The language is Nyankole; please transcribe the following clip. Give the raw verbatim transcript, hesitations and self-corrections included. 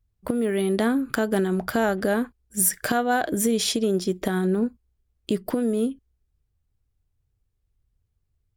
ikumi rwenda nkaaga na mukaaga zikaba ziri shiringi itaano ikumi